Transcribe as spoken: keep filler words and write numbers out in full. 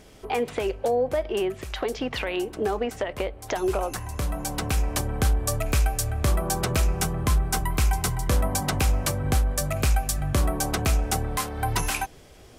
and see all that is twenty-three Melby Circuit, Dungog.